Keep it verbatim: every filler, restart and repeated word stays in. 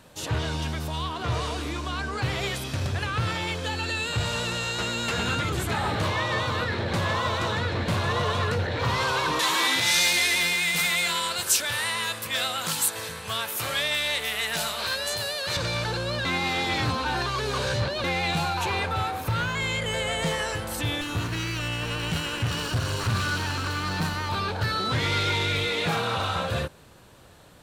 Challenge before the whole human race, and I ain't gonna lose. And I need to go on, on, on. We are the champions, my friends. We'll keep on fighting to the end. We are the